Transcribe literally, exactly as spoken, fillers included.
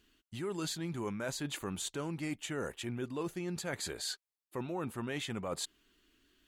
You're listening to a message from Stonegate Church in Midlothian, Texas. For more information about